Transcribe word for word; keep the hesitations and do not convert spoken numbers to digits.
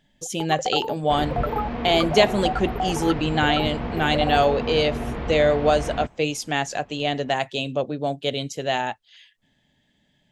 team that's eight and one, and definitely could easily be nine and nine and zero if there was a face mask at the end of that game. But we won't get into that.